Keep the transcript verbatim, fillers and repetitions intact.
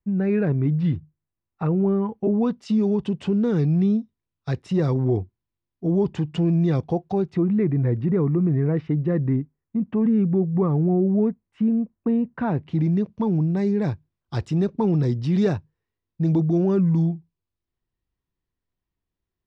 náírà méjì. Àwọn owó tí owó tuntun náà ní àti àwọ̀ owó tuntun ni àkọ́kọ́ tí orílẹ̀-èdè Nàìjíríà olómìnira ṣe jáde nítorí gbogbo àwọn owó tí ń pín káàkiri ní pọ́ùn náírà àti ní pọ́ùn Nàìjíríà ni gbogbo wọn lu